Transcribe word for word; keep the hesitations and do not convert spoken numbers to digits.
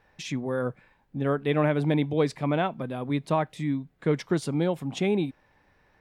issue where they don't have as many boys coming out. But uh, we had talked to Coach Chris Emil from Cheney.